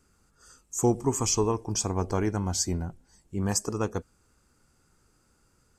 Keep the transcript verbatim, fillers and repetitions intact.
Fou professor del Conservatori de Messina i mestre de capella.